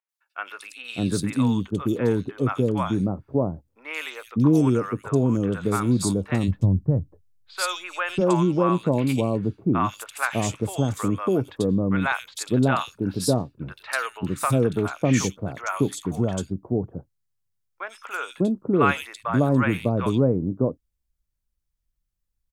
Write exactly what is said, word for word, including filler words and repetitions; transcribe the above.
under the eaves, under the the old, of the old Hôtel du Martroi, nearly at the nearly corner, at the of, corner the of the Rue de la Femme Sans Tête. So he went so on, he went while, on the while the key, after flashing, after flashing forth for a moment, relapsed into relapsed darkness, into darkness and a terrible, and a terrible thunderclap shook the drowsy quarter. When Claude, when Claude blinded, by, blinded the rain, by the rain, got